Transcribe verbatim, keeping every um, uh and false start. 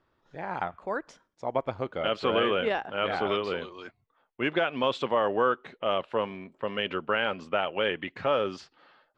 Yeah. Court? It's all about the hookups. Absolutely. Right? Yeah. Absolutely. Yeah, absolutely. We've gotten most of our work uh, from from major brands that way because